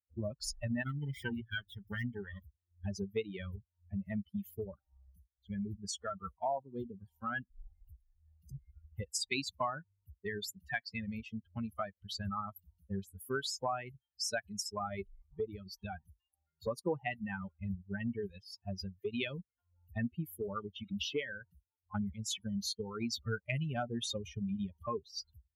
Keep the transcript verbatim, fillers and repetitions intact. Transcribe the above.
looks, and then I'm going to show you how to render it as a video, an M P four. So I'm going to move the scrubber all the way to the front, hit spacebar, there's the text animation, twenty-five percent off, there's the first slide, second slide, video's done. So let's go ahead now and render this as a video, M P four, which you can share on your Instagram stories or any other social media post.